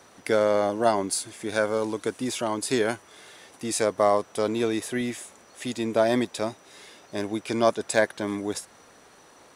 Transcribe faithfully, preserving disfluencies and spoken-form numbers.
uh, rounds. If you have a look at these rounds here, these are about uh, nearly three feet in diameter, and we cannot attack them with